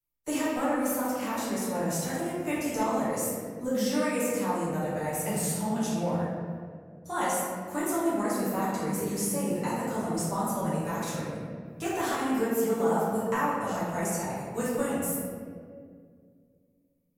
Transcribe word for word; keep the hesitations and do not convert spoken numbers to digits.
They have buttery soft cashmere sweaters starting at fifty dollars, luxurious Italian leather bags, and so much more. Plus, Quince only works with factories that use safe, ethical, and responsible manufacturing. Get the high-end goods you love without the high price tag with Quince.